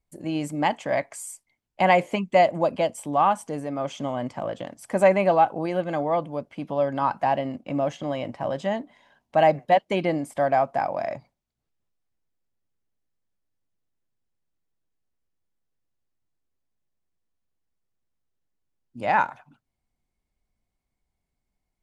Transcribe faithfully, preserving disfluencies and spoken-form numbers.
these metrics. And I think that what gets lost is emotional intelligence. Because I think a lot, we live in a world where people are not that in, emotionally intelligent, but I bet they didn't start out that way. Yeah.